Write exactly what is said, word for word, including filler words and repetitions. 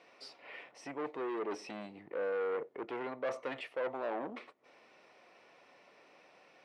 single player, assim. É, eu tô jogando bastante Fórmula um.